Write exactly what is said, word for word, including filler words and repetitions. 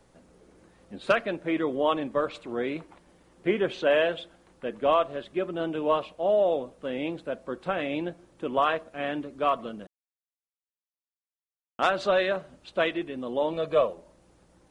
In Second Peter one in verse three, Peter says that God has given unto us all things that pertain to life and godliness. Isaiah stated in the long ago